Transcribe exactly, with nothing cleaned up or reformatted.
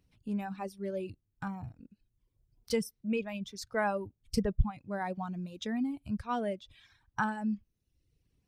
you know, has really um, just made my interest grow to the point where I want to major in it in college. Um,